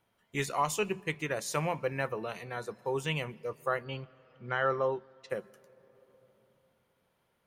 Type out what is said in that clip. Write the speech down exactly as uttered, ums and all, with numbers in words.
He is also depicted as somewhat benevolent and as opposing the frightening Nyarlathotep.